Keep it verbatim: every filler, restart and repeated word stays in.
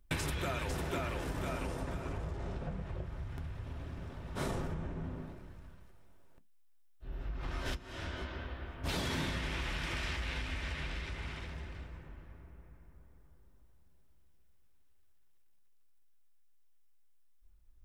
Battle, battle, battle.